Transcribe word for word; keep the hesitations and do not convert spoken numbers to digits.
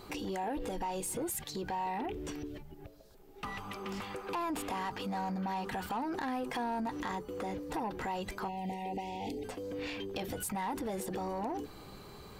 your device's keyboard and tapping on the microphone icon at the top right corner of it. If it's not visible,